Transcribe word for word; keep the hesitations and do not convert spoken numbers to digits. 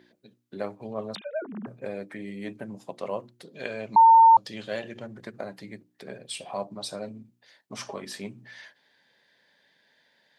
لو هو مثلًا آآ بيدمن مخدرات، آآ دي غالبًا بتبقى نتيجة صحاب مثلًا مش كويسين.